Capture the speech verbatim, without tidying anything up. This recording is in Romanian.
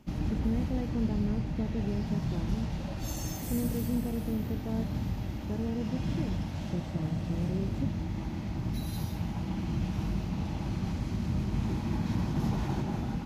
Se spunea că l-ai condamnat toată viața ta și ne trezim care te-a întrebat, dar oare de ce? Că șansa are ieșit?